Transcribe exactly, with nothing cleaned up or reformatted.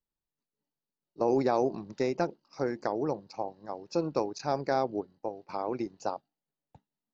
老友唔記得去九龍塘牛津道參加緩步跑練習